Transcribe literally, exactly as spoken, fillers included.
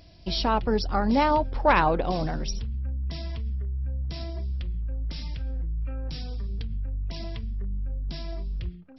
Shoppers are now proud owners.